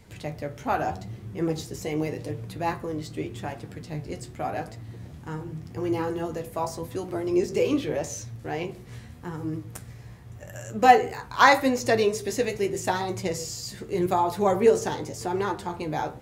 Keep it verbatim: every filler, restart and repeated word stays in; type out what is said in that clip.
protect their product in much the same way that the tobacco industry tried to protect its product. Um, and we now know that fossil fuel burning is dangerous, right? Um, but I've been studying specifically the scientists involved who are real scientists, so I'm not talking about